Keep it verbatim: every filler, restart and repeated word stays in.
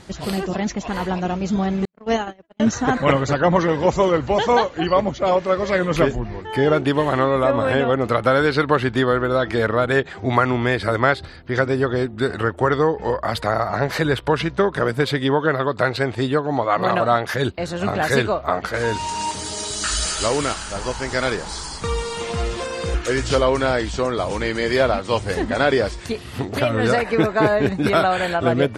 con el Torrens, que están hablando ahora mismo en rueda de prensa. Bueno, que sacamos el gozo del pozo y vamos a otra cosa que no sea qué, fútbol. Qué gran tipo Manolo Lama, bueno. ¿eh? Bueno, trataré de ser positivo, es verdad que errare humanum es. Además, fíjate yo que recuerdo hasta Ángel Expósito, que a veces se equivoca en algo tan sencillo como dar bueno, la hora a Ángel. Eso es un Ángel, clásico. Ángel. La una, las doce en Canarias. He dicho la una y son la una y media, las doce en Canarias. ¿Quién, ¿quién no se ha equivocado en decir la hora en la radio?